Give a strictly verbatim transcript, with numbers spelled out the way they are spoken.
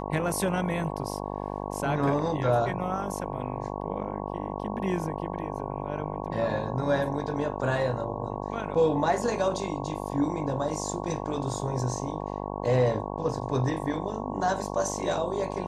relacionamentos, saca? Não, não e dá. Eu fiquei, nossa, mano, pô, que, que brisa, que brisa. Não era muito É, mal. não é muito a minha praia, não, mano. Mano, Pô, o mais legal de, de filme, ainda mais super produções assim, é, pô, você poder ver uma nave espacial e aquele